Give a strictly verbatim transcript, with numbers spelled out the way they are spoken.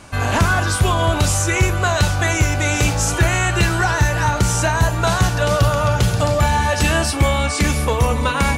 I just wanna see my baby standing right outside my door. Oh, I just want you for my